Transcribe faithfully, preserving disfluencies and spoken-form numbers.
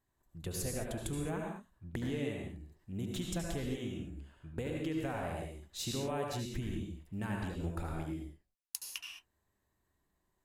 Josega Tutura, Bien, Nikita Keling, Ben Githai, Shirowa G P, Nadia Mukami.